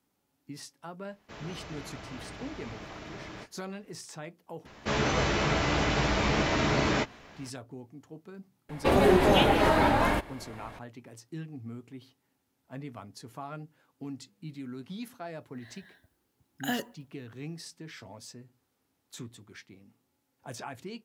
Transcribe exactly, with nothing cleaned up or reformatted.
ist aber nicht nur zutiefst undemokratisch, sondern es zeigt auch dieser Gurkentruppe und so nachhaltig als irgend möglich an die Wand zu fahren und ideologiefreier Politik nicht die geringste Chance zuzugestehen. Als AfD